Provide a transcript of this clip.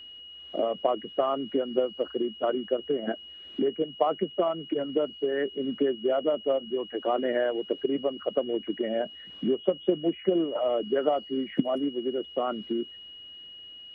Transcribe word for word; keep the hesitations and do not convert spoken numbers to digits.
पाकिस्तान के अंदर खरीदारी करते हैं, लेकिन पाकिस्तान के अंदर से इनके ज़्यादातर जो ठिकाने हैं वो तकरीबन ख़त्म हो चुके हैं। जो सबसे मुश्किल जगह थी शुमाली वज़ीरिस्तान की,